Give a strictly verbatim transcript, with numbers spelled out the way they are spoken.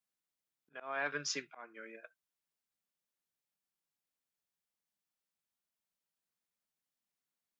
No, I haven't seen Ponyo yet.